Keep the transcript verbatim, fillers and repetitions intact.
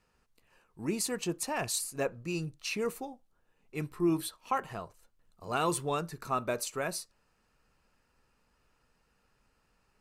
Research attests that being cheerful improves heart health, allows one to combat stress,